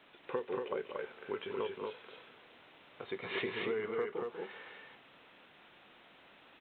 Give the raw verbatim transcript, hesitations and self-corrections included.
purple pipe, which is not, as you can see, very purple.